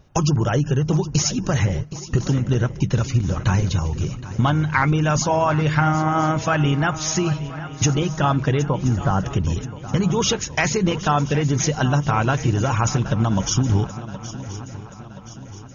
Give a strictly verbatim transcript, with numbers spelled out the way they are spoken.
और जो बुराई करे तो वो इसी पर है, फिर तुम अपने रब की तरफ ही लौटाए जाओगे। मन अमिला सालिहान फलिनफ्सिही, जो नेक काम करे तो अपनी जात के लिए, यानी जो शख्स ऐसे नेक काम करे जिनसे अल्लाह ताला की रजा हासिल करना मकसूद हो,